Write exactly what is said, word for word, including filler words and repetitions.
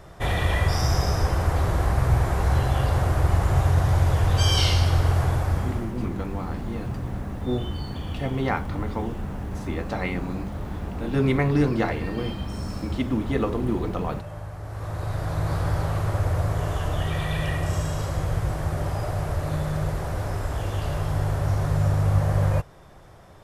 ไม่รู้เหมือนกันว่าเฮียกูแค่ไม่อยากทำให้เขาเสียใจอะมึงแล้วเรื่องนี้แม่งเรื่องใหญ่นะเว้ยมึงคิดดูเฮียเราต้องอยู่กันตลอด